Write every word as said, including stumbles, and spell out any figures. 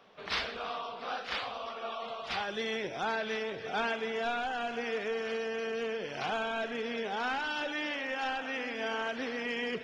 علي علي علي علي علي علي علي علي